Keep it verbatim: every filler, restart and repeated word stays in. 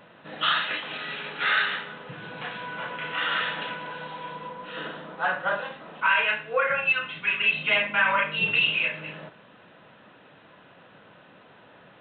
Madam President? I am ordering you to release Jack Bauer immediately.